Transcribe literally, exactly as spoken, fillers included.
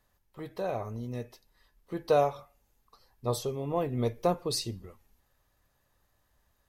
Plus tard, Ninette, plus tard ; dans ce moment il m'est impossible.